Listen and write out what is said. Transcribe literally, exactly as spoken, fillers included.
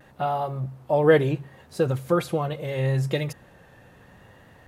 um, already. So the first one is getting